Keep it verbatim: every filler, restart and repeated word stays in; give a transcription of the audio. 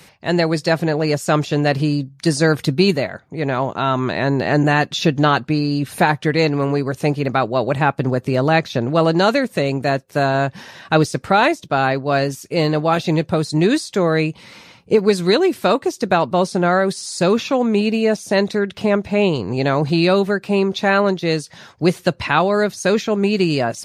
And there was definitely assumption that he deserved to be there, you know, um, and, and that should not be factored in when we were thinking about what would happen with the election. Well, another thing that, uh, I was surprised by was in a Washington Post news story, it was really focused about Bolsonaro's social media centered campaign. You know, he overcame challenges with the power of social media,